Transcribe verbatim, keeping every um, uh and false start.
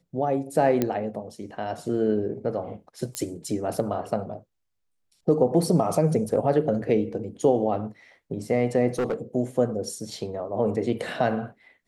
外在来的东西，它是那种是紧急嘛，是马上嘛。如果不是马上紧急的话，就可能可以等你做完你现在在做的一部分的事情啊，然后你再去看